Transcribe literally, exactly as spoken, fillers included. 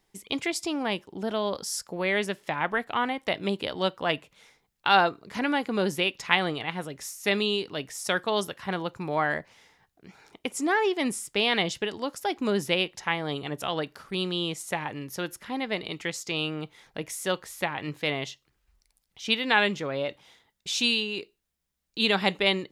these interesting like little squares of fabric on it that make it look like uh, kind of like a mosaic tiling. And it has like semi like circles that kind of look more, it's not even Spanish, but it looks like mosaic tiling, and it's all like creamy satin. So it's kind of an interesting like silk satin finish. She did not enjoy it. She, you know, had been